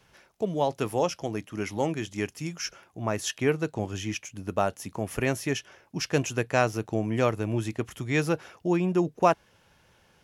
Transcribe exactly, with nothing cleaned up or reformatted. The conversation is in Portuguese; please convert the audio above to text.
Como o Alta Voz, com leituras longas de artigos, o Mais Esquerda, com registros de debates e conferências, os Cantos da Casa, com o melhor da música portuguesa, ou ainda o quatro